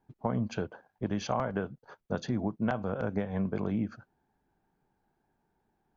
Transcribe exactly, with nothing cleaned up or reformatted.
Pointed, he decided that he would never again believe.